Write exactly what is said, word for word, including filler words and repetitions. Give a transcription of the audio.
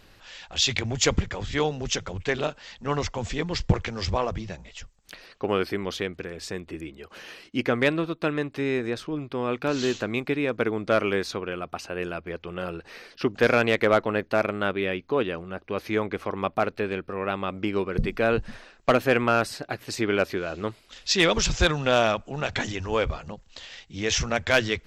Así que mucha precaución, mucha cautela, no nos confiemos porque nos va la vida en ello. Como decimos siempre, sentidiño. Y cambiando totalmente de asunto, alcalde, también quería preguntarle sobre la pasarela peatonal subterránea que va a conectar Navia y Colla, una actuación que forma parte del programa Vigo Vertical para hacer más accesible la ciudad, ¿no? Sí, vamos a hacer una, una calle nueva, ¿no? Y es una calle